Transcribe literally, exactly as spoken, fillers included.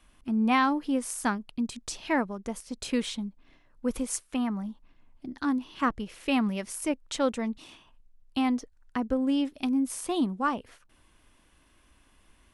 and now he is sunk into terrible destitution, with his family, an unhappy family of sick children, and, I believe, an insane wife.